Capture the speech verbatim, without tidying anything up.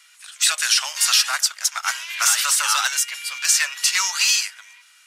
Ich glaube, wir schauen uns das Schlagzeug erstmal an, was, was da so alles gibt. So ein bisschen Theorie.